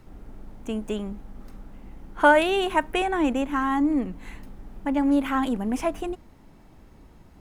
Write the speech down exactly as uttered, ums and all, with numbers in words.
จริงๆเฮ้ยแฮปปี้หน่อยดิทันมันยังมีทางอีกมันไม่ใช่ที่นี่